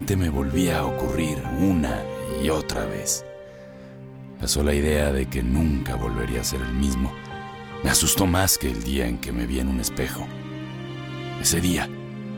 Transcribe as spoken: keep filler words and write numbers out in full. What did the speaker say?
me volvía a ocurrir una y otra vez. La sola idea de que nunca volvería a ser el mismo me asustó más que el día en que me vi en un espejo. Ese día